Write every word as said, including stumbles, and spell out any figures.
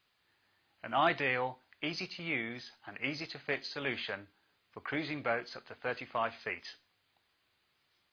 An ideal, easy to use and easy to fit solution for cruising boats up to thirty-five feet.